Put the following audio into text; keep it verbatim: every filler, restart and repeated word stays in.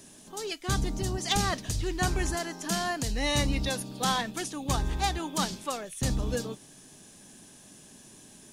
All you got to do is add two numbers at a time, and then you just climb. First a one and a one for a simple little